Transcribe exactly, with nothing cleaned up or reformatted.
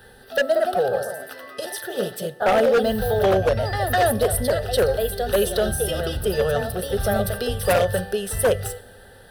The menopause. It's created by women for women, and it's natural, based on C B D oil with vitamin B twelve and B six.